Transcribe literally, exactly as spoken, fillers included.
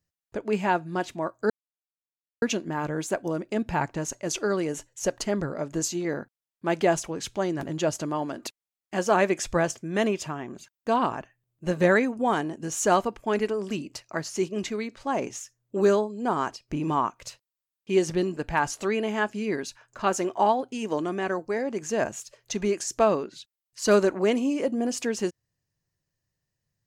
but we have much more urgent matters that will impact us as early as September of this year. My guest will explain that in just a moment. As I've expressed many times, God, the very one the self-appointed elite are seeking to replace, will not be mocked. He has been the past three and a half years causing all evil, no matter where it exists, to be exposed, so that when he administers his